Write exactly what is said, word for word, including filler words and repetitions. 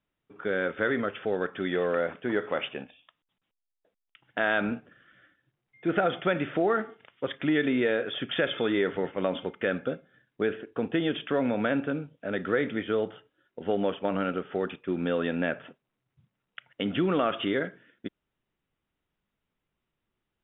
look uh, very much forward to your uh, to your questions. Um, twenty twenty-four was clearly a successful year for Van Lanschot Kempen, with continued strong momentum and a great result of almost one hundred forty-two million net. In June last year,